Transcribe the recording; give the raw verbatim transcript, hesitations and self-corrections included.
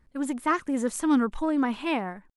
It was exactly as if someone were pulling my hair.